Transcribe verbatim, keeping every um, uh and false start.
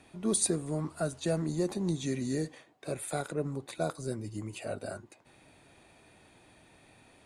دو سوم از جمعیت نیجریه در فقر مطلق زندگی میکردند.